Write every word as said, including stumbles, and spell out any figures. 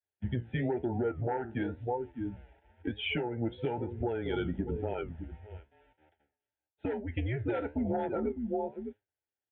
You can see where the red mark is. It's showing which zone is playing at any given time. So we can use that if we want.